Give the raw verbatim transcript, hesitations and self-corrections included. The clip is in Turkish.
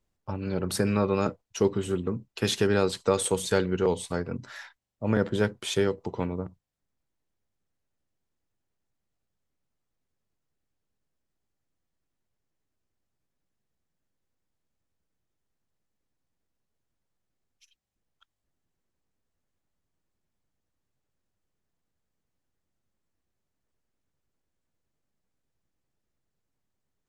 Anlıyorum. Senin adına çok üzüldüm. Keşke birazcık daha sosyal biri olsaydın. Ama yapacak bir şey yok bu konuda.